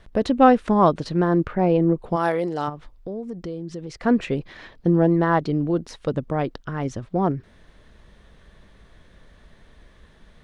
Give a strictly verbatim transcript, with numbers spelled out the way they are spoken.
Better by far that a man pray and require in love all the dames of his country, than run mad in woods for the bright eyes of one.